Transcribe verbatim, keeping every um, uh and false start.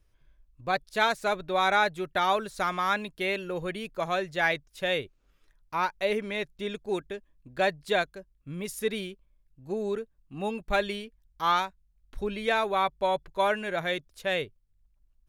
बच्चासभ द्वारा जुटाओल सामानकेँ लोहड़ी कहल जाइत छै आ एहिमे तिलकुट, गज्जक, मिश्री, गुड़, मूंगफली आ फुलिया वा पॉपकॉर्न रहैत छै।